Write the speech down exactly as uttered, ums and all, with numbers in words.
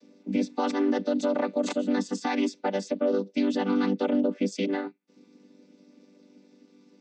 Disposen de tots els recursos necessaris per a ser productius en un entorn d'oficina.